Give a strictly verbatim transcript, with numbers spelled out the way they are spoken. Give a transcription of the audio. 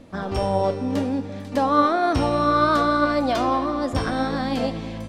một đóa hoa nhỏ dại